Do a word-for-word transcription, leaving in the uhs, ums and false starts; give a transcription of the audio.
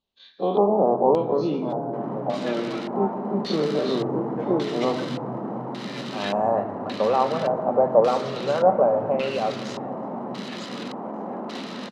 都都我我可以嘛，誒都都都都都được. À, cầu lông á hả? Thật ra cầu lông nó rất là hay giờ